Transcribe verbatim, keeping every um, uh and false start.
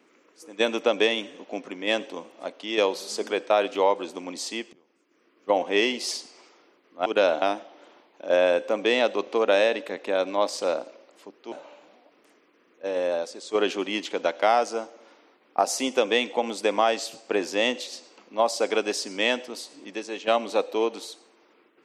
Estendendo também o cumprimento aqui ao secretário de Obras do município, João Reis, a, é, também a doutora Érica, que é a nossa futura é, assessora jurídica da casa, assim também como os demais presentes, nossos agradecimentos e desejamos a todos